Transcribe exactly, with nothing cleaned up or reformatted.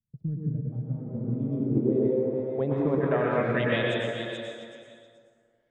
Win two hundred dollars on free bets.